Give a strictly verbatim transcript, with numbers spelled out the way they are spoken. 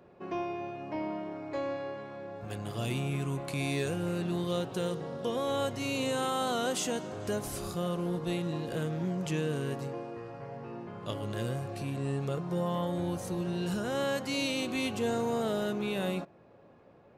من غيرك يا لغة الضاد عاشت تفخر بالأمجاد، أغناك المبعوث الهادي بجوامع